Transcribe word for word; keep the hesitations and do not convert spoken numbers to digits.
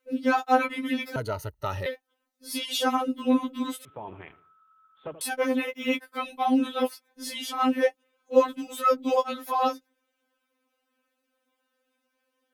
یا عربی میں لکھا جا سکتا ہے۔ ذیشان دونوں درست فارم ہیں۔ سب سے پہلے ایک کمپاؤنڈ لفظ ذیشان ہے اور دوسرا دو الفاظ